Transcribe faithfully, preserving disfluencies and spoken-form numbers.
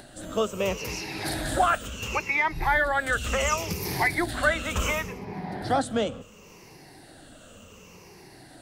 Close the mantis. What? With the Empire on your tail? Are you crazy, kid? Trust me.